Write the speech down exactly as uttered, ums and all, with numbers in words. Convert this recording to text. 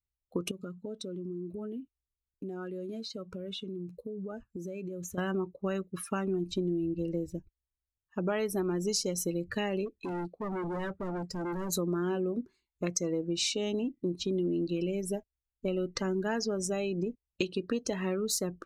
kutoka kote ulimwenguni na walionyesha operesheni mkubwa zaidi ya usalama kuwahi kufanywa nchini Uingereza. Habari za mazishi ya serikali ilikuwa mojawapo ya matangazo maalum ya televisheni nchini Uingereza yaliyotangazwa zaidi, ikipita harusi ya